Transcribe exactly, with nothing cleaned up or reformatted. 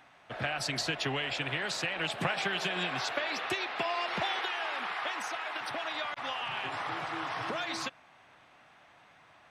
A passing situation here. Sanders pressures in, in space. Deep ball pulled in inside the twenty-yard line. Bryson.